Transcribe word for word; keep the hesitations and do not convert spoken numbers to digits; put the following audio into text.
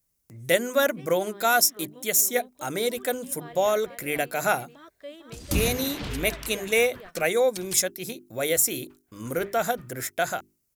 Denver Broncos इत्यस्य American football क्रीडकः केनी McKinley त्रयोविंशतिः वयसि मृतः दृष्टः।